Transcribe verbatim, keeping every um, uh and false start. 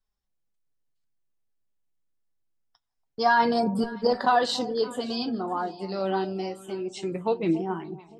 Yani dile karşı bir yeteneğin mi var? Dil öğrenme senin için bir hobi mi yani?